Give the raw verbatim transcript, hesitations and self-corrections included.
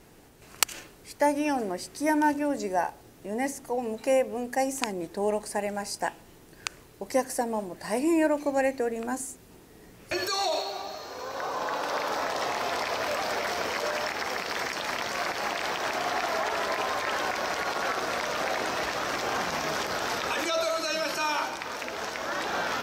日田祇園の曳山行事がユネスコ無形文化遺産に登録されました。お客様も大変喜ばれております。